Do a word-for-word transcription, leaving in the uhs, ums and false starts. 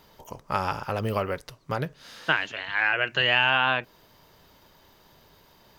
a, al amigo Alberto, ¿vale? No, eso, Alberto ya...